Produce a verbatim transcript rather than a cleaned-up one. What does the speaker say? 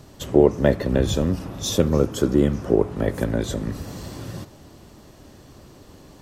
export mechanism similar to the import mechanism.